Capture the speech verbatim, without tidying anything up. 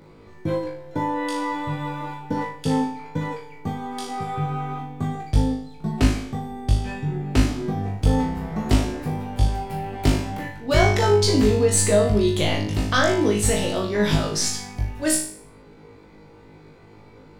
Welcome to New Wisco Weekend. I'm Lisa Hale, your host. Wis-